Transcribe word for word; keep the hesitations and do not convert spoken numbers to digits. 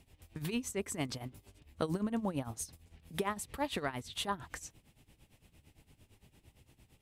V six engine, aluminum wheels, gas pressurized shocks,